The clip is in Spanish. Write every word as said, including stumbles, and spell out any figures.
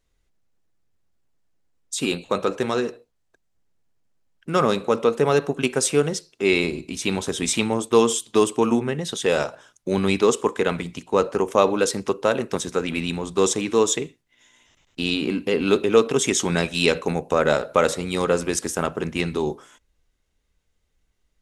Sí, en cuanto al tema de... No, no, en cuanto al tema de publicaciones, eh, hicimos eso, hicimos dos, dos volúmenes, o sea, uno y dos, porque eran veinticuatro fábulas en total, entonces la dividimos doce y doce. Y el, el- el otro sí es una guía como para, para señoras, ves que están aprendiendo.